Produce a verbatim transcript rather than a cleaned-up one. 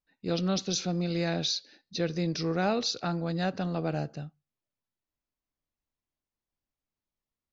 I els nostres familiars jardins rurals han guanyat en la barata.